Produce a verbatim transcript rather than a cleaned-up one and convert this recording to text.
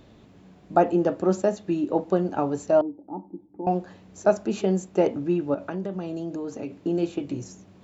But in the process, we opened ourselves up to strong suspicions that we were undermining those initiatives.